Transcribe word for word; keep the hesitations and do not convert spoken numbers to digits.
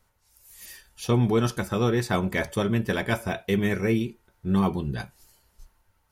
Son buenos cazadores aunque actualmente la caza M R I no abunda.